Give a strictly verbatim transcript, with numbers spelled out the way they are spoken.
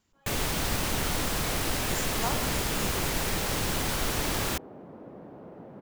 бесплатные игры.